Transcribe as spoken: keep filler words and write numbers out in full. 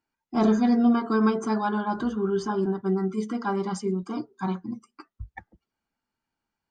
Erreferendumeko emaitzak baloratuz buruzagi independentistek adierazi dute garaipenetik.